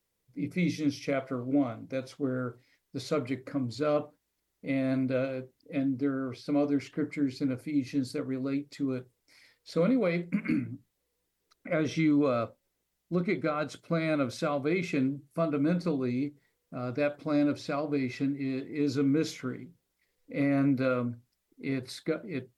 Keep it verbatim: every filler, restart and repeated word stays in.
Ephesians chapter one. That's where the subject comes up, and uh, and there are some other scriptures in Ephesians that relate to it. So anyway, as you uh, look at God's plan of salvation, fundamentally, uh, that plan of salvation is, is a mystery, and um, it's got, it